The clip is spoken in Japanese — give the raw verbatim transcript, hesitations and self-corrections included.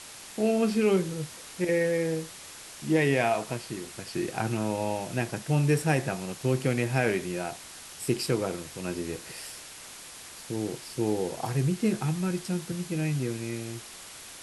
面白いです。へえ。いやいや、おかしい、おかしい。あのーなんか飛んで埼玉の東京に入るには関所があるのと同じで。そうそう。あれ見て、あんまりちゃんと見てないんだよね。